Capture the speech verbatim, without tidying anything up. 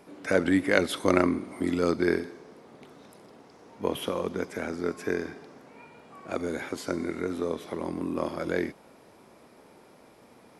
تبریک عرض کنم میلاد با سعادت حضرت ابوالحسن رضا سلام الله علیه.